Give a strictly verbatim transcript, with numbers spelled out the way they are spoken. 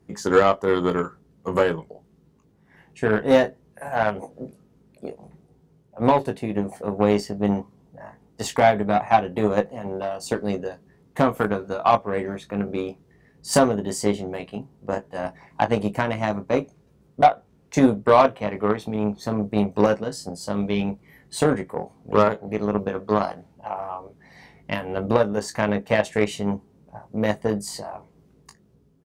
that are out there that are available? Sure. It, um, a multitude of, of ways have been uh, described about how to do it, and uh, certainly the comfort of the operator is going to be some of the decision making, but uh, I think you kind of have a big, about two broad categories, meaning some being bloodless and some being surgical. Right. You can get a little bit of blood. Um, and the bloodless kind of castration uh, methods, uh,